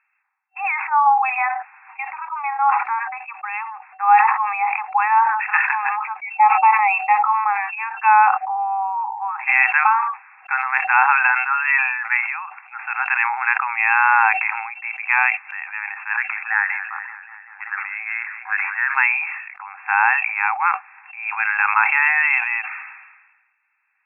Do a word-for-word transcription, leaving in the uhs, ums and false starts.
Y eso, William, yo te recomiendo bastante que pruebes todas las comidas que puedas. Nosotros comemos lo que es la empanadita con mandioca o, o de pan. Cuando me estabas hablando del vello, nosotros tenemos una comida que es muy típica de, de Venezuela, que es la arepa. Que también es harina de maíz con sal y agua. Y bueno, la magia de, de